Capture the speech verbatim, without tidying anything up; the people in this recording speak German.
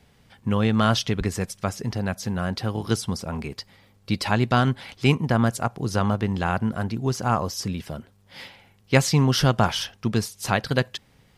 neue Maßstäbe gesetzt, was internationalen Terrorismus angeht. Die Taliban lehnten damals ab, Osama bin Laden an die U S A auszuliefern. Yassin Mushabash, du bist Zeitredakteur